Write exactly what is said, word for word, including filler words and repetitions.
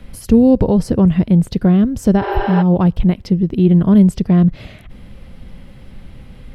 store, but also on her Instagram. So that's how I connected with Eden, on Instagram.